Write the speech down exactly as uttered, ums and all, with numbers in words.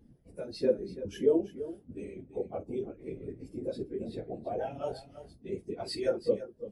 instancia de discusión, de compartir eh, distintas experiencias comparadas, este, aciertos